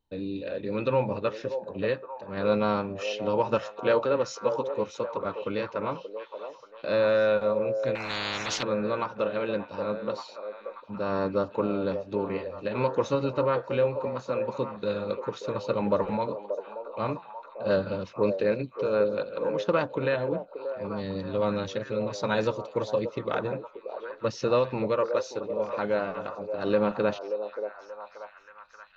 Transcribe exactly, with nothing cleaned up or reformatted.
ال- اليومين دول ما بحضرش في الكلية تمام، يعني أنا مش اللي هو بحضر في الكلية وكده، بس باخد كورسات تبع الكلية تمام. آه ممكن آه مثلا إن أنا أحضر أيام الامتحانات بس. ده ده كل حضور يعني، لا إما الكورسات اللي تبع الكلية ممكن مثلا باخد آه كورس مثلا برمجة تمام. آه فرونت إند، آه هو مش تبع الكلية أوي يعني، اللي هو أنا شايف إن أنا أصلا عايز آخد كورس أي تي بعدين. بس دوت مجرد بس اللي هو حاجة هتعلمها كده.